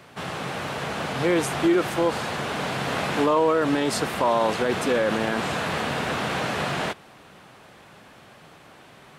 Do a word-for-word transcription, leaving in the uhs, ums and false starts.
Here's beautiful Lower Mesa Falls right there, man.